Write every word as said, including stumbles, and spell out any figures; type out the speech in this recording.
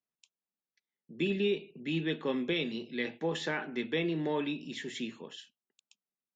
Billy vive con Benny, la esposa de Benny Molly y sus hijos.